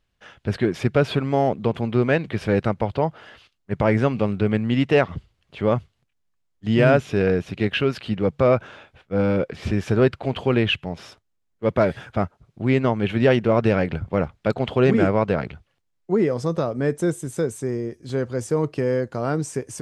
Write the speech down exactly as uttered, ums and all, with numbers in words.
Parce que c'est pas seulement dans ton domaine que ça va être important, mais par exemple dans le domaine militaire, tu vois. L'I A, Hmm. c'est c'est quelque chose qui doit pas, euh, c'est, ça doit être contrôlé, je pense. Tu vois pas, enfin, oui et non, mais je veux dire, il doit y avoir des règles. Voilà, pas contrôlé, mais Oui, avoir des règles. oui, on s'entend. Mais tu sais, c'est ça. C'est, j'ai l'impression que quand même, c'est,